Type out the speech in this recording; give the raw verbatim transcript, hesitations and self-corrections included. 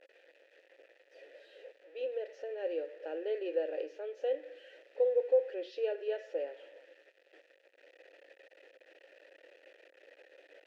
Bi mertzenario talde liderra izan zen Kongoko krisialdia zehar.